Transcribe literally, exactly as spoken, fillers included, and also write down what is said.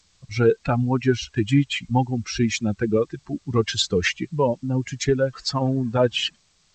że ta młodzież, te dzieci mogą przyjść na tego typu uroczystości, bo nauczyciele chcą dać